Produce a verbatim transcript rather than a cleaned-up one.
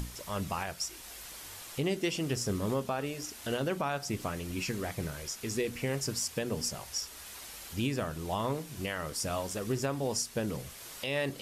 on biopsy. In addition to psammoma bodies, another biopsy finding you should recognize is the appearance of spindle cells. These are long, narrow cells that resemble a spindle, and